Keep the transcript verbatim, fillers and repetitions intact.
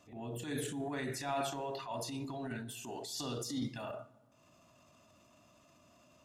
美国最初为加州淘金工人所设计的。